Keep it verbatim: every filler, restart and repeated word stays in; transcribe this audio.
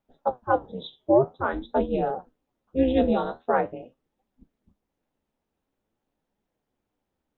accomplished four times a year, usually on a Friday.